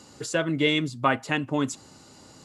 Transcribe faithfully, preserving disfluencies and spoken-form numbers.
seven games by ten points.